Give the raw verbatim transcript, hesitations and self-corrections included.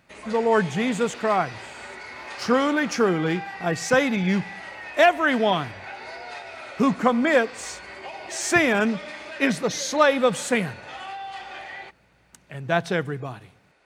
The Lord Jesus Christ. Truly, truly, I say to you, everyone who commits sin is the slave of sin. And that's everybody.